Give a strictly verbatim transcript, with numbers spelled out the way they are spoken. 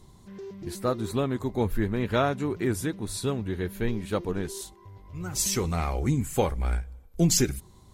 Estado Islâmico confirma em rádio execução de refém japonês. Nacional informa. Um serviço.